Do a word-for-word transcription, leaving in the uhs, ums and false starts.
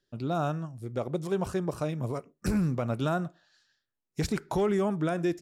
נדל"ן, ובהרבה דברים אחרים בחיים, אבל בנדל"ן, יש לי כל יום בליינד דייט